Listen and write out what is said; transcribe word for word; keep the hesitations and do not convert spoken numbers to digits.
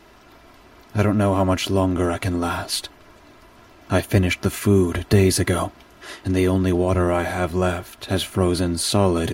I don't know how much longer I can last. I finished the food days ago, and the only water I have left has frozen solid